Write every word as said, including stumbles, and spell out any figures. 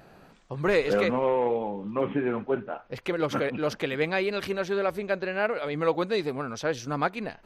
Hombre, es Pero que no, no se dieron cuenta. Es que los, que los que le ven ahí en el gimnasio de la finca entrenar, a mí me lo cuentan y dicen, bueno, no sabes, es una máquina.